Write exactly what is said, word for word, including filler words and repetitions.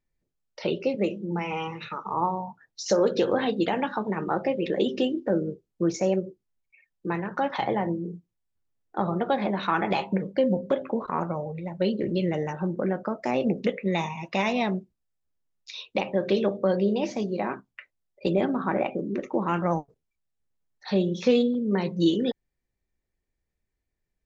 thì cái việc mà họ sửa chữa hay gì đó nó không nằm ở cái việc là ý kiến từ người xem, mà nó có thể là ờ, nó có thể là họ đã đạt được cái mục đích của họ rồi. Là ví dụ như là là hôm bữa là có cái mục đích là cái um, đạt được kỷ lục uh, Guinness hay gì đó, thì nếu mà họ đã đạt được mục đích của họ rồi thì khi mà diễn